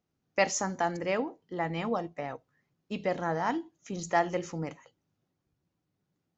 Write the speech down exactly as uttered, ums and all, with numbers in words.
Per Sant Andreu, la neu al peu, i per Nadal fins dalt del fumeral.